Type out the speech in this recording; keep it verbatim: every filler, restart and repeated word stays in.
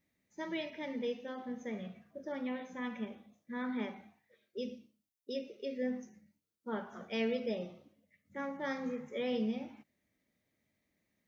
Some Korean candidates often say, "Put on your sun hat." It it isn't hot every day. Sometimes it's rainy.